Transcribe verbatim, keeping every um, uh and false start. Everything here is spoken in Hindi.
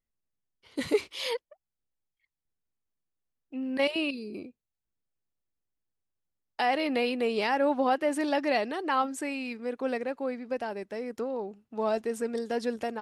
नहीं, अरे नहीं नहीं यार, वो बहुत ऐसे लग रहा है ना, नाम से ही मेरे को लग रहा है कोई भी बता देता है, ये तो बहुत ऐसे मिलता जुलता